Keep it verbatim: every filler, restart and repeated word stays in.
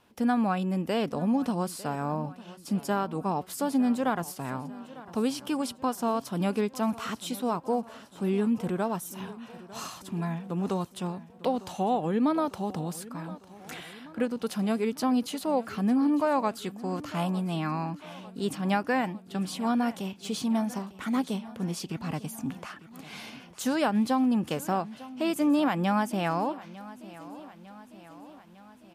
베트남 와 있는데 너무 더웠어요. 진짜 노가 없어지는 줄 알았어요. 더위식히고 싶어서 저녁 일정 다 취소하고 볼륨 들으러 왔어요. 와, 정말 너무 더웠죠. 또 더 얼마나 더 더웠을까요? 그래도 또 저녁 일정이 취소 가능한 거여가지고 다행이네요. 이 저녁은 좀 시원하게 쉬시면서 편하게 보내시길 바라겠습니다. 주연정님께서 헤이즈님 안녕하세요.